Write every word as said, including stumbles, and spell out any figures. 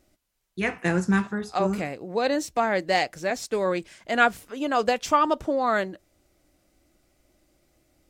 Yep, that was my first book. Okay, what inspired that? Because that story, and I've, you know, that trauma porn,